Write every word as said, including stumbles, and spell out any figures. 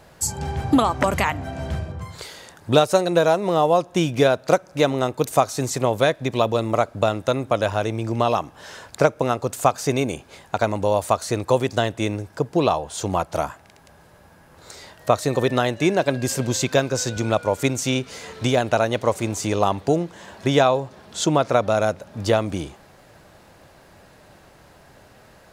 melaporkan. Belasan kendaraan mengawal tiga truk yang mengangkut vaksin Sinovac di Pelabuhan Merak, Banten pada hari Minggu malam. Truk pengangkut vaksin ini akan membawa vaksin COVID sembilan belas ke Pulau Sumatera. Vaksin COVID sembilan belas akan didistribusikan ke sejumlah provinsi, di antaranya Provinsi Lampung, Riau, Sumatera Barat, Jambi.